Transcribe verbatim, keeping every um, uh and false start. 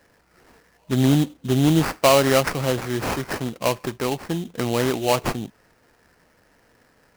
The, mun the municipality also has jurisdiction of the Dauphin and Wayet-Watson